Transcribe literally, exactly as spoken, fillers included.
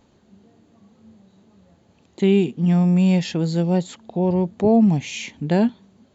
ты не умеешь вызывать скорую помощь да